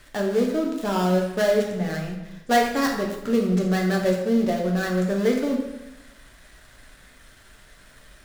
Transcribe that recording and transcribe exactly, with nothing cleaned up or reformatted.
A little jar of rosemary, like that which bloomed in my mother's window when I was a little